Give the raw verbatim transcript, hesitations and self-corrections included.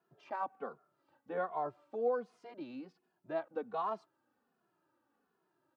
chapter. There are four cities that the gospel